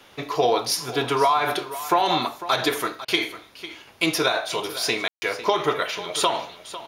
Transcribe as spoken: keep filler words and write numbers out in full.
chords that are derived from a different key into that sort of C major chord progression or song.